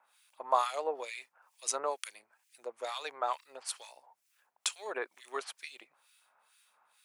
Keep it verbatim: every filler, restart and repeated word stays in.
A mile away was an opening in the valley mountainous wall. Toward it we were speeding.